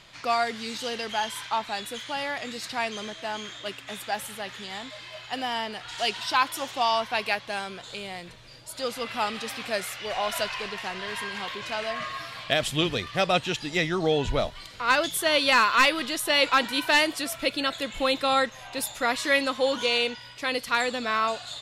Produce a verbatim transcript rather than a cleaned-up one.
guard usually their best offensive player and just try and limit them like as best as I can. And then like shots will fall if I get them, and steals will come just because we're all such good defenders and we help each other. Absolutely. How about just, yeah, your role as well? I would say, yeah, I would just say on defense, just picking up their point guard, just pressuring the whole game, trying to tire them out,